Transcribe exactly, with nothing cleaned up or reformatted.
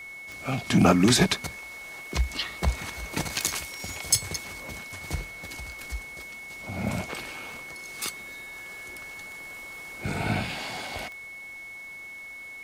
Well, do not lose it.